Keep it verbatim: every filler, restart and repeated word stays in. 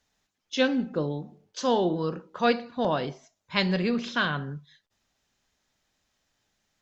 Jyngl, töwr, coed poeth, penrhyw llan.